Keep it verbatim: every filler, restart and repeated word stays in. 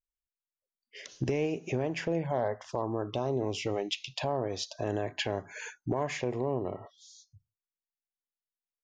They eventually hired former Dino's Revenge guitarist and actor Marshall Rohner.